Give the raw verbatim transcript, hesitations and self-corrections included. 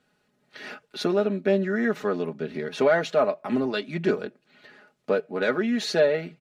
So let them bend your ear for a little bit here. So Aristotle, I'm going to let you do it, but whatever you say,